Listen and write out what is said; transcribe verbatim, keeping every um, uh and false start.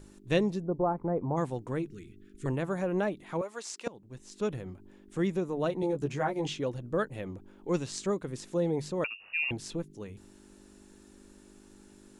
Then did the Black Knight marvel greatly, for never had a knight, however skilled, withstood him, for either the lightning of the dragon shield had burnt him, or the stroke of his flaming sword him swiftly.